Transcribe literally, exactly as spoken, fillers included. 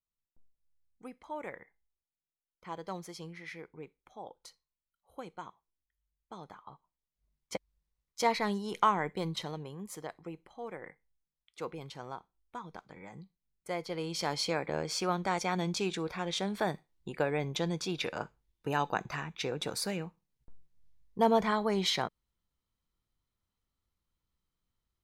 Reporter， 它的动词形式是 report， 汇报、报道，加上 er 变成了名词的 reporter， 就变成了报道的人。在这里，小希尔德希望大家能记住他的身份，一个认真的记者，不要管他只有九岁哦。那么他为什么